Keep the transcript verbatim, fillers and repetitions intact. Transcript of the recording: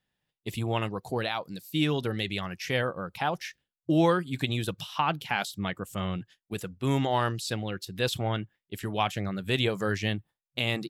if you want to record out in the field or maybe on a chair or a couch. Or you can use a podcast microphone with a boom arm similar to this one if you're watching on the video version. And